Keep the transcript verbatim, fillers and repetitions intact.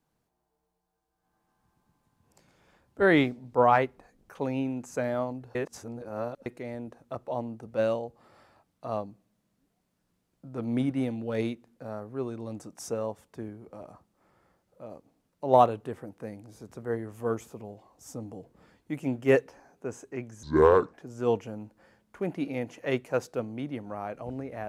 Very bright, clean sound. It's and uh, and up on the bell. Um, the medium weight uh, really lends itself to uh, uh, a lot of different things. It's a very versatile cymbal. You can get this exact Zildjian twenty inch A custom medium ride only at